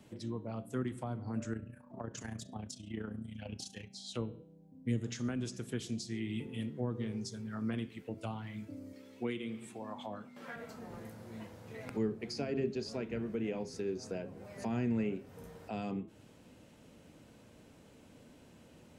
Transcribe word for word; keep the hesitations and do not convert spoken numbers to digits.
We do about thirty-five hundred heart transplants a year in the United States. So we have a tremendous deficiency in organs, and there are many people dying, waiting for a heart. We're excited, just like everybody else is, that finally um,